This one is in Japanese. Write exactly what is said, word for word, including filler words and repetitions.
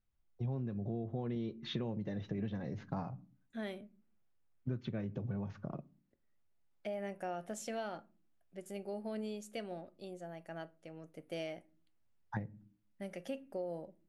日本でも合法にしろみたいな人いるじゃないですか。はい。どっちがいいと思いますか？えーなんか私は別に合法にしてもいいんじゃないかなって思ってて、はい。なんか結構